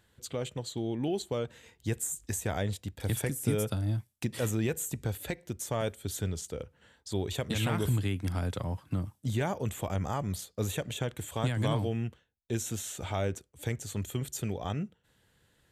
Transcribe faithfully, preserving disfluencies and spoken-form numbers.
jetzt gleich noch so los, weil jetzt ist ja eigentlich die perfekte, jetzt da, ja. also jetzt die perfekte Zeit für Sinister. So, ich habe mich ja, schon nach dem Regen halt auch, ne? Ja, und vor allem abends. Also ich habe mich halt gefragt, ja, genau. warum ist es halt, fängt es um fünfzehn Uhr an